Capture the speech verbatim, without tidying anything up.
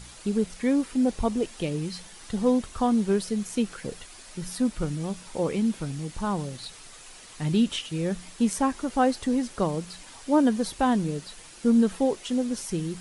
he withdrew from the public gaze to hold converse in secret with supernal or infernal powers, and each year he sacrificed to his gods one of the Spaniards whom the fortune of the sea